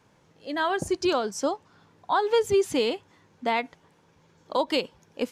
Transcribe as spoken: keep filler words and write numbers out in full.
in our city also, always we say that okay, if